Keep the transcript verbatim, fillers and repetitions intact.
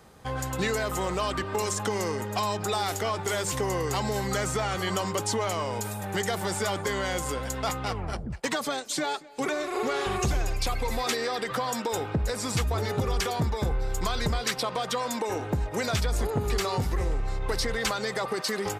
New Heaven, all the postcode, all black, all dress code. I'm on Nezani, number twelve. Me girlfriend say out there as a girlfriend shot, who they went? Chapo money, all the combo. Ezuzu pani puro dumbo. Mali Mali chaba jumbo. Winner just fucking on bro. Kwechiri my nigga kwechiri.